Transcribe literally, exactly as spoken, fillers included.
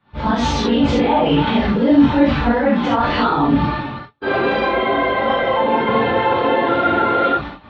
Plus tweet today at Limford Bird dot com.